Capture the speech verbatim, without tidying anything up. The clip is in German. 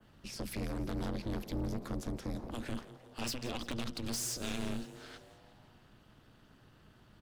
nicht so viel und dann habe ich mich auf die Musik konzentriert. Okay. Hast du dir auch gedacht, du bist äh,